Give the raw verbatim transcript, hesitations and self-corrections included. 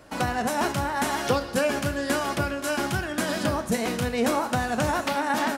Jotte